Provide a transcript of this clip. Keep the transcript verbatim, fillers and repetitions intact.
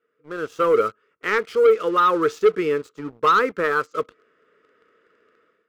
Minnesota actually allow recipients to bypass a